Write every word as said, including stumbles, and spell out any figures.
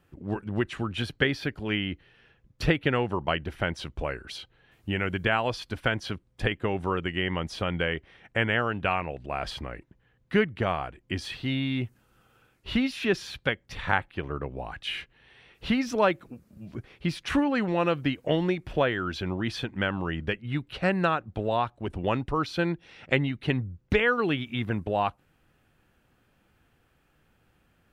were, which were just basically taken over by defensive players. You know, the Dallas defensive takeover of the game on Sunday, and Aaron Donald last night. Good God, is he – he's just spectacular to watch. He's like – he's truly one of the only players in recent memory that you cannot block with one person, and you can barely even block